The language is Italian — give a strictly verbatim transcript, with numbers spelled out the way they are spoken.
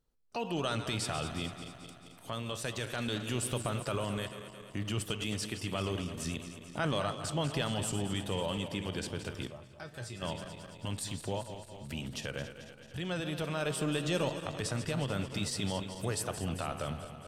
o durante i saldi, quando stai cercando il giusto pantalone, il giusto jeans che ti valorizzi. Allora, smontiamo subito ogni tipo di aspettativa. Al casino non si può vincere. Prima di ritornare sul leggero, appesantiamo tantissimo questa puntata.